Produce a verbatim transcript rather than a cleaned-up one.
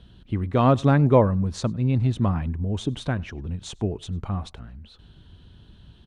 He regards Llangorren with something in his mind more substantial than its sports and pastimes.